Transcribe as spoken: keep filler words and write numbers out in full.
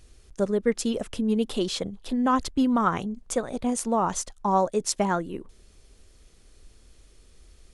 The liberty of communication cannot be mine till it has lost all its value.